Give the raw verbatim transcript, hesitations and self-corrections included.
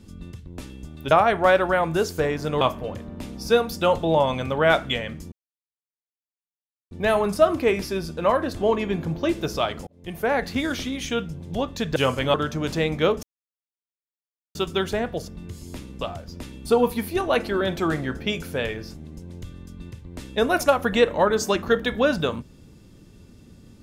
The die right around this phase and off point. Simps don't belong in the rap game. Now, in some cases, an artist won't even complete the cycle. In fact, he or she should look to jumping in order to attain goats of their sample size. So if you feel like you're entering your peak phase, and let's not forget artists like Cryptic Wisdom,